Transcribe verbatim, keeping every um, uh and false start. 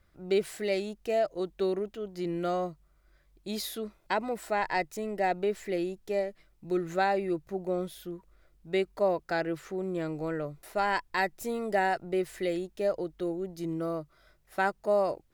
Beflei ike otorutu di no isu amufa atinga beflei ike boulevard Yopougon-Sous beko Carrefour Niangolo. Fa atinga beflei ike autoroute du nord fako